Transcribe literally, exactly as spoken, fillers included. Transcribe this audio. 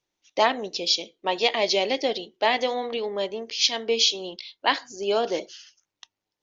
دم میکشه. مگه عجله دارین؟ بعد عمری اومدین پیشم بشینین. وقت زیاده.